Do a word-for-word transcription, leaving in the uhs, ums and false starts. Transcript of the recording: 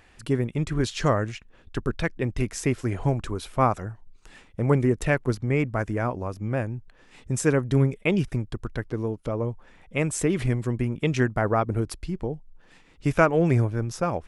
given into his charge to protect and take safely home to his father, and when the attack was made by the outlaw's men, instead of doing anything to protect the little fellow and save him from being injured by Robin Hood's people, he thought only of himself.